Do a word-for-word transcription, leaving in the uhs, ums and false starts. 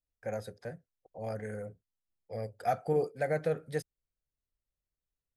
करा सकता है। और अ, आपको लगातार जैसे